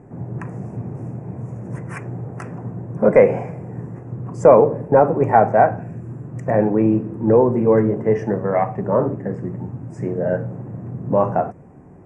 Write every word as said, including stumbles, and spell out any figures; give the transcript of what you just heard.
Okay, so now that we have that, and we know the orientation of our octagon because we can see the mock-up,